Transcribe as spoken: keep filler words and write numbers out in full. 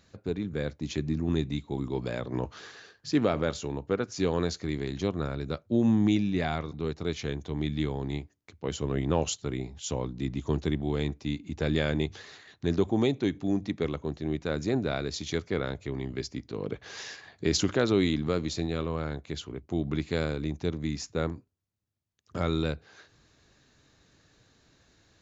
per il vertice di lunedì col governo. Si va verso un'operazione, scrive il giornale, da un miliardo e trecento milioni, che poi sono i nostri soldi di contribuenti italiani. Nel documento i punti per la continuità aziendale, si cercherà anche un investitore. E sul caso Ilva vi segnalo anche su Repubblica l'intervista al